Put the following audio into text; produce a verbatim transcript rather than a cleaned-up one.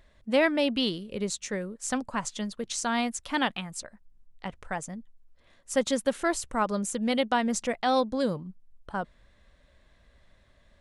There may be, it is true, some questions which science cannot answer at present, such as the first problem submitted by Mister L. Bloom, Pub.